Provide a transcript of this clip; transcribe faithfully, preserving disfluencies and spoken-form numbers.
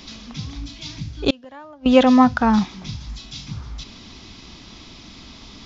играла в ермака